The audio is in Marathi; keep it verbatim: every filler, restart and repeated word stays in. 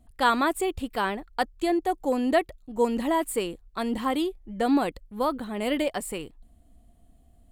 कामाचे ठिकाण अत्यंत कोंदट गोंधळाचे, अंधारी, दमट व घाणेरडे असे.